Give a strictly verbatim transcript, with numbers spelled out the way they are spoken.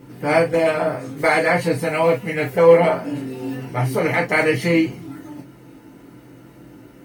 بعد بعد عشر سنوات من الثورة ما حصل حتى على شيء.